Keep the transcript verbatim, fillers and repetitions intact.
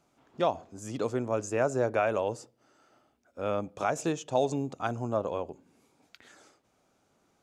Ja, sieht auf jeden Fall sehr, sehr geil aus. Äh, preislich eintausendeinhundert Euro.